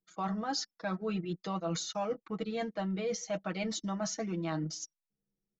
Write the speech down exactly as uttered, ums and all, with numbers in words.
Formes que Gu i Vitó del Sol podrien també ser parents no massa llunyans.